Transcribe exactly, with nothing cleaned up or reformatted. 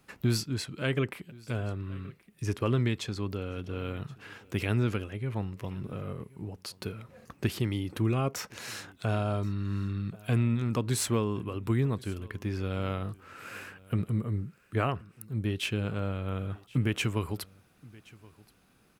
Dus, dus eigenlijk um, is het wel een beetje zo de, de, de grenzen verleggen van, van uh, wat de, de chemie toelaat. Um, en dat is wel, wel boeiend natuurlijk. Het is uh, een, een, een, ja, een, beetje, uh, een beetje voor God